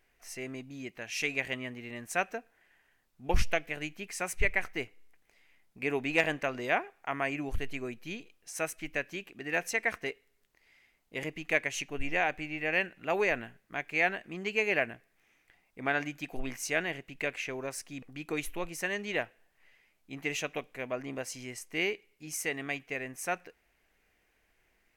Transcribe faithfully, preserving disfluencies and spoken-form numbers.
C M bi eta seigarrenean direnentzat, bostak erditik zazpiak arte. Gero bigarren taldea, ama hiru urtetik goiti, zazpietatik bederatziak arte. Errepikak hasiko dira apirilaren lauean, makean mindegia gelan. Emanalditik urbiltzean, errepikak seurazki bikoiztuak izanen dira. Interesatuak baldin bazizeste, izen emaitearen zat